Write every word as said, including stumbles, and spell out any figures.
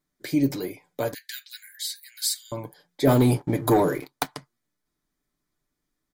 repeatedly by the Dubliners in the song Johnny McGorry.